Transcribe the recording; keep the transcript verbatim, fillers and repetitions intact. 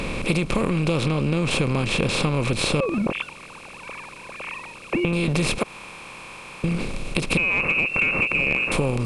A department does not know so much as some of its sub. It can form.